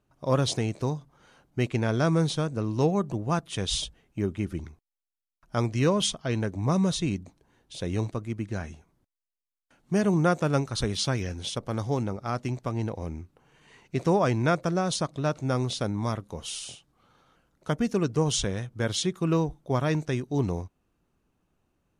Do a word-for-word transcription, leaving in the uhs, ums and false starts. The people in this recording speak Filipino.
Oras na ito, may kinalaman sa the Lord watches your giving. Ang Diyos ay nagmamasid sa iyong pag-ibigay. Merong natalang kasaysayan sa panahon ng ating Panginoon. Ito ay natala sa aklat ng San Marcos. Kapitulo twelve, versikulo forty-one,